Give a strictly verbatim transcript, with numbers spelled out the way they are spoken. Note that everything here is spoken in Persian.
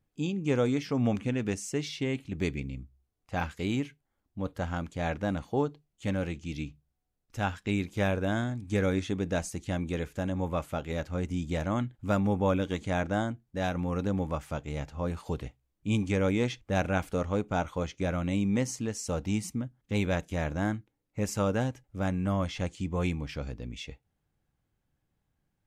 این گرایش رو ممکنه به سه شکل ببینیم: تحقیر، متهم کردن خود، کناره‌گیری. تحقیر کردن، گرایش به دست کم گرفتن موفقیت‌های دیگران و مبالغه کردن در مورد موفقیت‌های خوده. این گرایش در رفتارهای پرخاشگرانه‌ای مثل سادیسم، غیبت کردن، حسادت و ناشکیبایی مشاهده میشه.